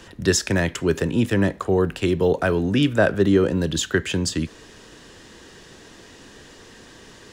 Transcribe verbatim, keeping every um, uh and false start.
disconnect with an Ethernet cord cable. I will leave that video in the description so you